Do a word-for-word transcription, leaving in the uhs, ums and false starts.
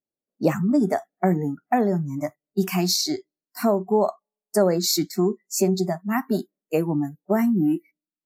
阳历的二零二六年的一开始，透过这位使徒先知的拉比给我们关于